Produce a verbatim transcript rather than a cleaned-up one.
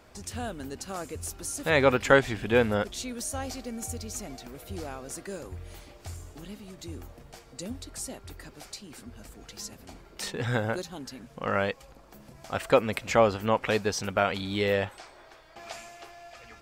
Determine the target specifically. Hey, I got a trophy for doing that. But she was sighted in the city center a few hours ago. Whatever you do, don't accept a cup of tea from her forty-seven. Good hunting. Alright. I've forgotten the controls. I've not played this in about a year.